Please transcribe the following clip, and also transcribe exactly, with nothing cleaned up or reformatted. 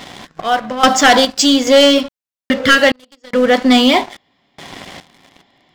और बहुत सारी चीज़ें इकट्ठा करने की ज़रूरत नहीं है।